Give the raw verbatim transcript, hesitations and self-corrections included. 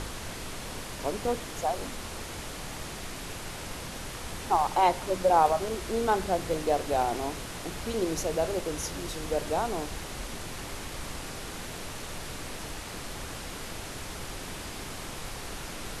Quanto sei? No, ecco, brava, mi, mi manca anche il gargano. E quindi mi sai dare dei consigli sul gargano?